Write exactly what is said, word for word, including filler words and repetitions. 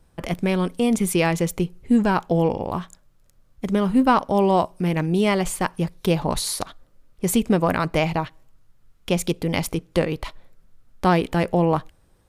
että meillä on ensisijaisesti hyvä olla. Että meillä on hyvä olo meidän mielessä ja kehossa. Ja sitten me voidaan tehdä keskittyneesti töitä. Tai, tai olla